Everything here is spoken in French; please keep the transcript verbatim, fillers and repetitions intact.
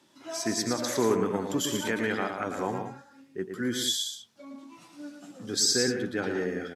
Ces smartphones ont tous une caméra avant et plus de celle de derrière.